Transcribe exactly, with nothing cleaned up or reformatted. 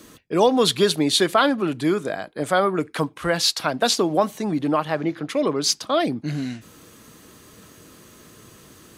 It almost gives me, so if I'm able to do that, if I'm able to compress time, that's the one thing we do not have any control over, is time. Mm-hmm.